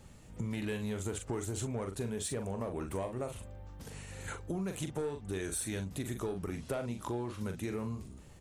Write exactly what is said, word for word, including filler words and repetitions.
Milenios después de su muerte, Nesciamón ha vuelto a hablar. Un equipo de científicos británicos metieron